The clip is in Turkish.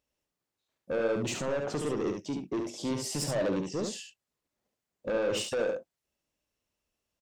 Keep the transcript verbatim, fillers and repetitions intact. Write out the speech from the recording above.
e, düşmanları kısa sürede etki, etkisiz hale getirir. E, işte